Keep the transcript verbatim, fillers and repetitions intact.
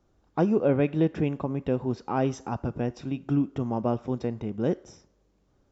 Are you a regular train commuter whose eyes are perpetually glued to mobile phones and tablets?